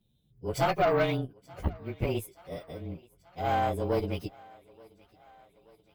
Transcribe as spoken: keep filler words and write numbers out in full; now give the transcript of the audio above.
We'll talk about running your pace uh, and, uh, as a way to make it